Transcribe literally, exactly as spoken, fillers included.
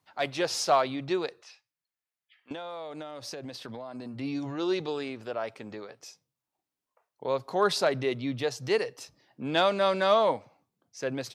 I just saw you do it. No, no, said Mister Blondin. Do you really believe that I can do it? Well, of course I did. You just did it. No, no, no, said Mister